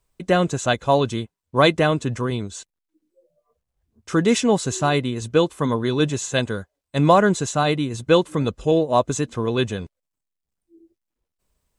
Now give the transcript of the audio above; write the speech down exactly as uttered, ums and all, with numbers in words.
Right down to psychology, right down to dreams. Traditional society is built from a religious center, and modern society is built from the pole opposite to religion.